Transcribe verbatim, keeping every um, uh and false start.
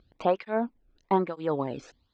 Take her and go your ways.